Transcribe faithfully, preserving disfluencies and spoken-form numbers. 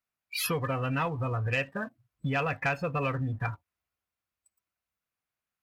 Sobre la nau de la dreta hi ha la casa de l'ermità.